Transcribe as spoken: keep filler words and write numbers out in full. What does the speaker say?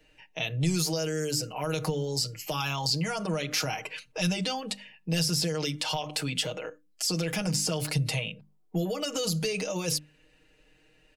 and newsletters and articles and files, and you're on the right track. And they don't necessarily talk to each other, so they're kind of self-contained. Well, one of those big O S